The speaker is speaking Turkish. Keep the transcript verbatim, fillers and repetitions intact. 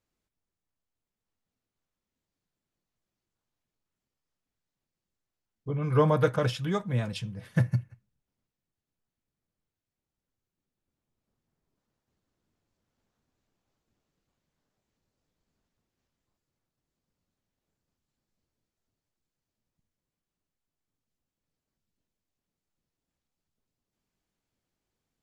Bunun Roma'da karşılığı yok mu yani şimdi?